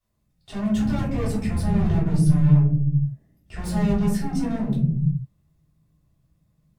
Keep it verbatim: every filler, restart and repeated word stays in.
저는 초등학교에서 교사 일을 하고 있어요. 교사에게 승진은